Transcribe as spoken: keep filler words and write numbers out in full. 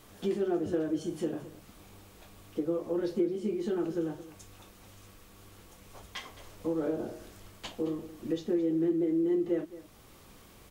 gizona bezala bizitzera. Horrezti bizi gizona bezala. Hor beste horien menpean.